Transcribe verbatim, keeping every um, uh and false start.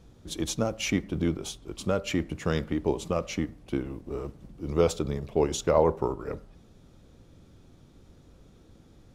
It's, it's not cheap to do this. It's not cheap to train people. It's not cheap to uh, invest in the Employee Scholar Program.